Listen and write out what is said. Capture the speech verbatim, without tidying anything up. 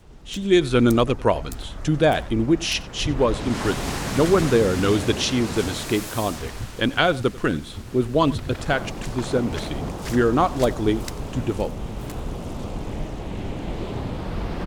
She lives in another province, to that in which she was imprisoned. No one there knows that she is an escaped convict, and as the prince was once attached to this embassy, we are not likely to divulge.